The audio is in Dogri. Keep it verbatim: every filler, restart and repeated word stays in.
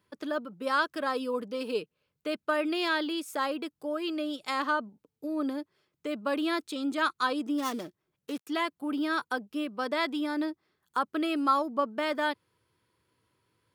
मतलब ब्याह् कराई ओड़दे हे ते पढ़ने आह्‌ली साइड कोई नेईं ऐहा हून ते बड़ियां चेंजां आई दियां न इसलै कुड़ियां अग्गें बधै दियां न अपने माऊ बब्बै दा